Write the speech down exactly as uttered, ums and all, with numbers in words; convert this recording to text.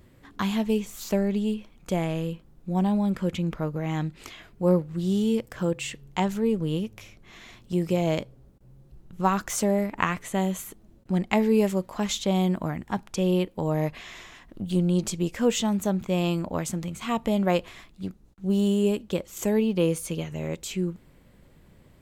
I have a thirty-day one-on-one coaching program where we coach every week. You get Voxer access whenever you have a question or an update, or you need to be coached on something, or something's happened, right? You, we get thirty days together to